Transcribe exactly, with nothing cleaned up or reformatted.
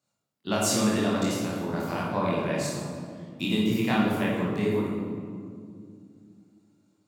L'azione della magistratura farà poi il resto, identificando fra i colpevoli